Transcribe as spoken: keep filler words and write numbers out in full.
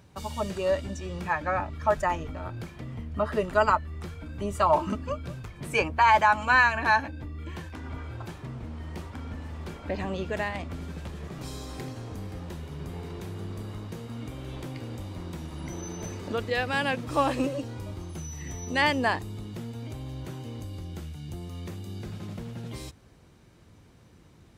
เพราะคนเยอะจริงๆค่ะก็เข้าใจก็เมื่อคืนก็หลับตีสองเสียงแต่ดังมากนะคะไปทางนี้ก็ได้รถเยอะมากนะทุกคนแน่นอะ